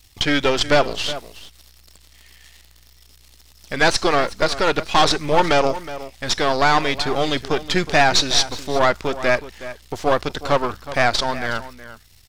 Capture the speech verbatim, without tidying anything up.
to those bevels. And that's going to that's going to deposit more metal, and it's going to allow me to only put two passes before I put that before I put the cover pass on there.